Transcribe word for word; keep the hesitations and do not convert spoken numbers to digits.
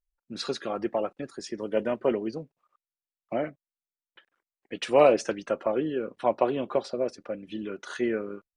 Ne serait-ce que regarder par la fenêtre, essayer de regarder un peu à l'horizon. Ouais. Mais tu vois, si t'habites à Paris, euh, enfin à Paris encore ça va, c'est pas une ville très, euh,